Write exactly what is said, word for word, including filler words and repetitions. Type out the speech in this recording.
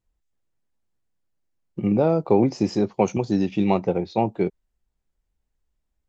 D'accord, oui, c'est, c'est- franchement, c'est des films intéressants que